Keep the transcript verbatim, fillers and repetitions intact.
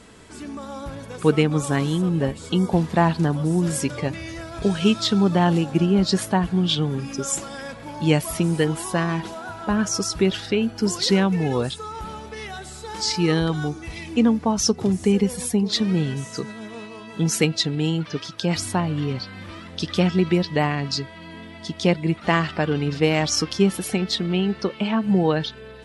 Podemos ainda encontrar na música o ritmo da alegria de estarmos juntos e assim dançar passos perfeitos de amor. Te amo e não posso conter esse sentimento. Um sentimento que quer sair, que quer liberdade, que quer gritar para o universo que esse sentimento é amor